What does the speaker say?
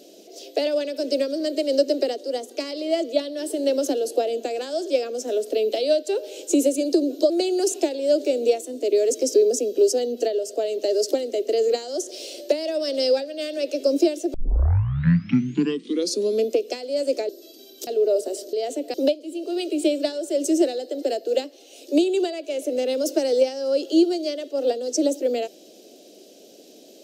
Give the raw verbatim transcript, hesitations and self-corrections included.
Pero bueno, continuamos manteniendo temperaturas cálidas, ya no ascendemos a los cuarenta grados, llegamos a los treinta y ocho. Sí se siente un poco menos cálido que en días anteriores, que estuvimos incluso entre los cuarenta y dos, cuarenta y tres grados. Pero bueno, de igual manera no hay que confiarse. Temperaturas sumamente cálidas, de cal calurosas. veinticinco y veintiséis grados Celsius será la temperatura mínima a la que descenderemos para el día de hoy y mañana por la noche las primeras